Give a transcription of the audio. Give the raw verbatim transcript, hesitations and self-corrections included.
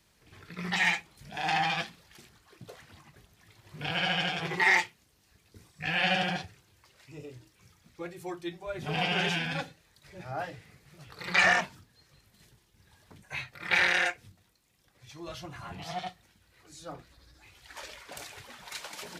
twenty fourteen boys from operation. Aye. Show that one hands. Zo.